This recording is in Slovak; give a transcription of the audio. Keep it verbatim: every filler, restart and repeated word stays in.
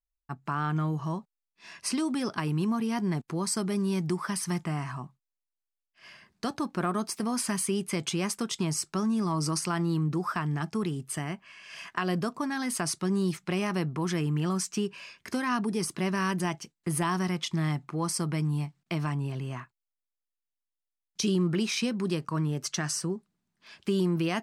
a Pánovho, sľúbil aj mimoriadne pôsobenie Ducha Svätého. Toto proroctvo sa síce čiastočne splnilo zoslaním ducha na Turíce, ale dokonale sa splní v prejave Božej milosti, ktorá bude sprevádzať záverečné pôsobenie evanjelia. Čím bližšie bude koniec času, tým viac